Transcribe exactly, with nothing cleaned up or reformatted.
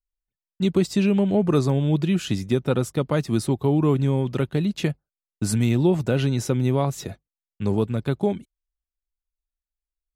Непостижимым образом умудрившись где-то раскопать высокоуровневого драколича, Змеелов даже не сомневался. Но вот на каком